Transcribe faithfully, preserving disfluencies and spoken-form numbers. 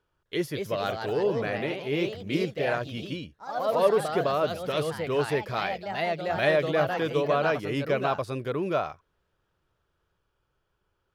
اس اتوار کو میں نے ایک میل تیراکی کی اور اس کے بعد دس ڈوسے کھائے۔ میں اگلے ہفتے دوبارہ یہی کرنا پسند کروں گا۔